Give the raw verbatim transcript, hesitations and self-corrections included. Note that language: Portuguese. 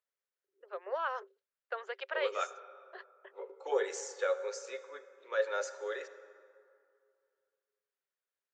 Vamos lá, estamos aqui pra Vamos isso. Lá. Cores, já consigo imaginar as cores.